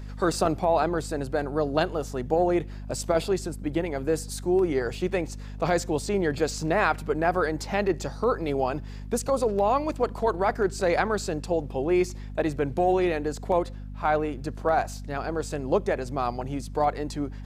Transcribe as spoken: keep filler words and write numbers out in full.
Her son Paul Emerson has been relentlessly bullied, especially since the beginning of this school year. She thinks the high school senior just snapped but never intended to hurt anyone. This goes along with what court records say Emerson told police, that he's been bullied and is, quote, highly depressed. Now, Emerson looked at his mom when he's brought into